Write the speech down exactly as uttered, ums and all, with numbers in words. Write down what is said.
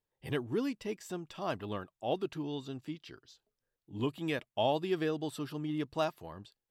and it really takes some time to learn all the tools and features. Looking at all the available social media platforms